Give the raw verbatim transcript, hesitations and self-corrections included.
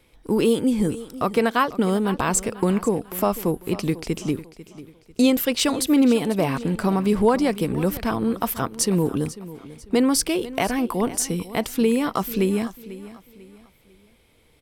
uenighed og generelt noget, man bare skal undgå for at få et lykkeligt liv. I en friktionsminimerende verden kommer vi hurtigere gennem lufthavnen og frem til målet. Men måske er der en grund til, at flere og flere